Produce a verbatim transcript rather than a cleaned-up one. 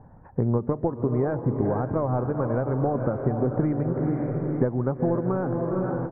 En otra oportunidad, si tú vas a trabajar de manera remota haciendo streaming, de alguna forma